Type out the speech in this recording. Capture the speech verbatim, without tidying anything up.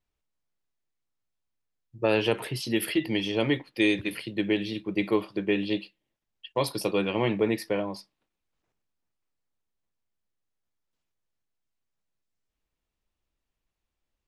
Bah, j'apprécie les frites, mais j'ai jamais goûté des frites de Belgique ou des gaufres de Belgique. Je pense que ça doit être vraiment une bonne expérience.